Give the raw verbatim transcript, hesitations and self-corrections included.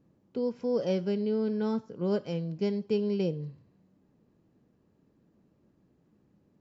Tu Fu Avenue North Road and Genting Lane